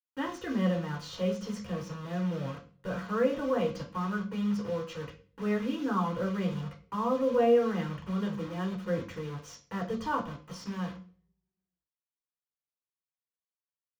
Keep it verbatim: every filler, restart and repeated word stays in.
Master Meadow Mouse chased his cousin no more, but hurried away to Farmer Green's orchard, where he gnawed a ring all the way around one of the young fruit trees at the top of the snow.